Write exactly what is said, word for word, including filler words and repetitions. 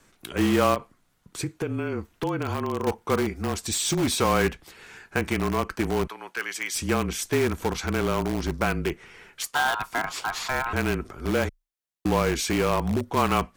Ja sitten toinen Hanoi-rokkari, Nasty Suicide, hänkin on aktivoitunut, eli siis Jan Stenfors, hänellä on uusi bändi, hänen lähilaisia mukana.